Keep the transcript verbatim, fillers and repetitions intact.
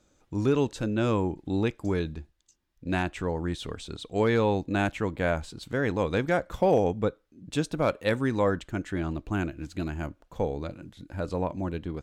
little to no liquid natural resources. Oil, natural gas is very low. They've got coal, but just about every large country on the planet is going to have coal. That has a lot more to do with